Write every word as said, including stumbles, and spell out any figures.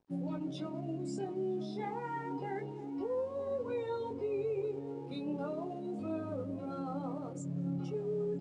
One chosen shepherd who will be king over us. Choose